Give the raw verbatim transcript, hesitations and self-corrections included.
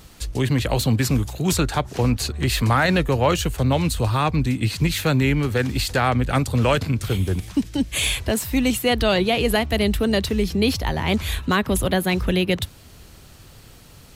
wo ich mich auch so ein bisschen gegruselt habe und ich meine Geräusche vernommen zu haben, die ich nicht vernehme, wenn ich da mit anderen Leuten drin bin. Das fühle ich sehr doll. Ja, ihr seid bei den Touren natürlich nicht allein. Markus oder sein Kollege